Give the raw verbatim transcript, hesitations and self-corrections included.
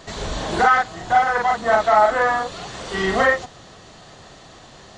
láti dárẹ́ bá ní àtàrẹ ìwé